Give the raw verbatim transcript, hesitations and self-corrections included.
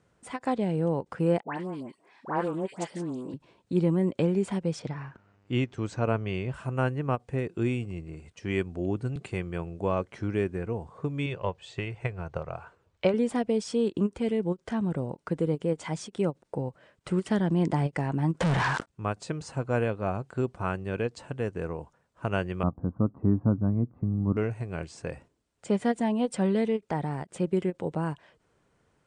사가랴요 그의 아내는 마리아의 자손이니 이름은 엘리사벳이라. 이 두 사람이 하나님 앞에 의인이니 주의 모든 계명과 규례대로 흠이 없이 행하더라. 엘리사벳이 잉태를 못함으로 그들에게 자식이 없고 두 사람의 나이가 많더라. 마침 사가랴가 그 반열의 차례대로 하나님 앞에서 제사장의 직무를 행할세. 제사장의 전례를 따라 제비를 뽑아